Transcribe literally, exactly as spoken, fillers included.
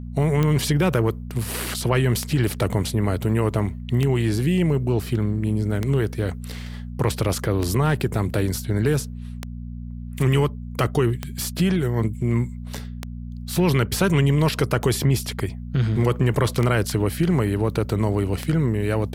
Он, он всегда-то вот в своем стиле в таком снимает. У него там «Неуязвимый» был фильм, я не знаю, ну, это я просто рассказываю. «Знаки», там «Таинственный лес». У него такой стиль, он, сложно описать, но немножко такой с мистикой. Uh-huh. Вот мне просто нравятся его фильмы, и вот это новый его фильм, я вот